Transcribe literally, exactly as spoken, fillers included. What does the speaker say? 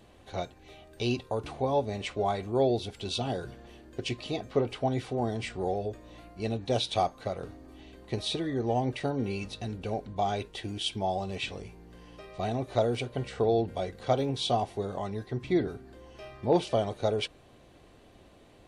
Cut eight or twelve inch wide rolls if desired, but you can't put a twenty-four inch roll in a desktop cutter. Consider your long-term needs and don't buy too small initially. Vinyl cutters are controlled by cutting software on your computer. Most vinyl cutters